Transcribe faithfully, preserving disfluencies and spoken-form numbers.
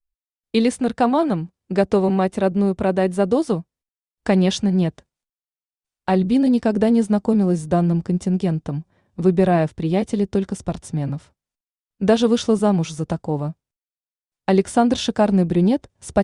Или с наркоманом, готовым мать родную продать за дозу? Конечно, нет. Альбина никогда не знакомилась с данным контингентом, выбирая в приятели только спортсменов. Даже вышла замуж за такого. Александр – шикарный брюнет с